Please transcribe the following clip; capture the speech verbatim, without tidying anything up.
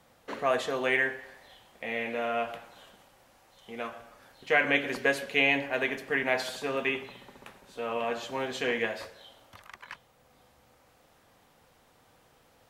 I'll probably show later. And, uh, you know, we try to make it as best we can. I think it's a pretty nice facility. So I just wanted to show you guys.